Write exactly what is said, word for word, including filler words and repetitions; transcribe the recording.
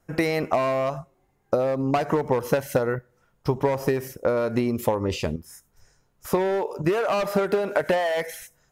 contain a, a microprocessor to process uh, the informations. So there are certain attacks